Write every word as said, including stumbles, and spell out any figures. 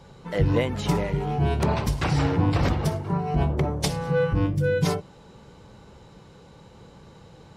Eventually.